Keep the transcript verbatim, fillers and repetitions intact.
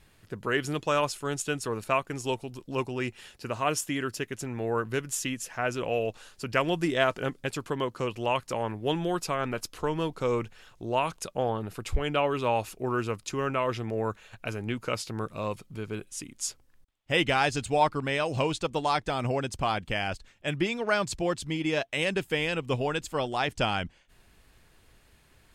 The Braves in the playoffs, for instance, or the Falcons local locally, to the hottest theater tickets and more. Vivid Seats has it all. So download the app and enter promo code LOCKEDON. One more time, that's promo code LOCKEDON for twenty dollars off orders of two hundred dollars or more as a new customer of Vivid Seats. Hey guys, it's Walker Mail, host of the Locked On Hornets podcast. And being around sports media and a fan of the Hornets for a lifetime,